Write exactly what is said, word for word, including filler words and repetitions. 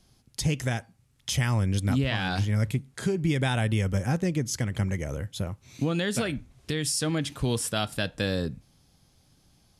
take that challenge and that yeah. plunge. You know, like it could be a bad idea, but I think it's going to come together. So, well, and there's but. like, there's so much cool stuff that the,